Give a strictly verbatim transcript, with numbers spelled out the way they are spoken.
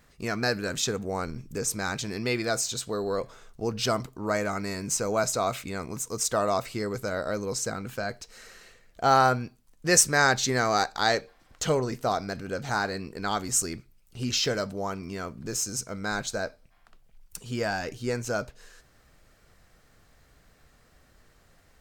you know, Medvedev should have won this match, and, and maybe that's just where we'll we'll jump right on in. So Westhoff, you know, let's let's start off here with our, our little sound effect. Um, this match, you know, I, I totally thought Medvedev had, and, and obviously he should have won. You know, this is a match that he uh, he ends up